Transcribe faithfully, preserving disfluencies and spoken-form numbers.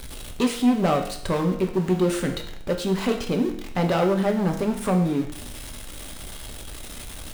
If you loved Tom, it would be different, but you hate him, and I will have nothing from you.